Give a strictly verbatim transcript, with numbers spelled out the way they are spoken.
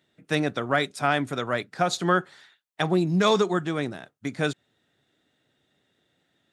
thing at the right time for the right customer. And we know that we're doing that because